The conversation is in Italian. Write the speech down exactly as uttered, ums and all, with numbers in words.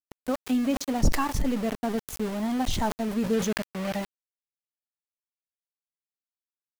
è invece la scarsa libertà d'azione lasciata al videogiocatore.